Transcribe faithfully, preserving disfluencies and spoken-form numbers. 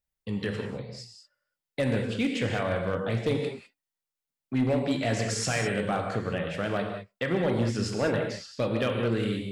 in different ways. In the future, however, I think we won't be as excited about Kubernetes, right? Like everyone uses Linux, but we don't really